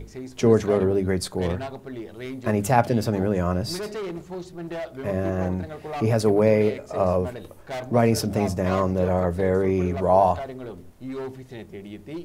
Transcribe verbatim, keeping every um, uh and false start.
George wrote a really great score, and he tapped into something really honest, and he has a way of writing some things down that are very raw.